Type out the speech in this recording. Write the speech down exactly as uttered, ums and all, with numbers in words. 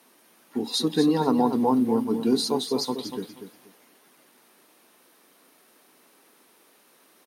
Pour soutenir l'amendement numéro deux cent soixante-deux.